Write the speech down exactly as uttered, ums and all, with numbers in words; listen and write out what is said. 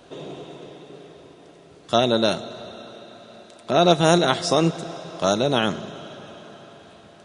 قال لا. قال فهل أحصنت؟ قال نعم.